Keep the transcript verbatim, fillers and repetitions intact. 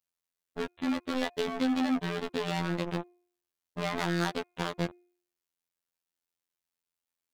ബുദ്ധിമുട്ടുള്ള എന്തെങ്കിലും ജോലി ചെയ്യാനുണ്ടെങ്കിൽ ഞാൻ ആദ്യം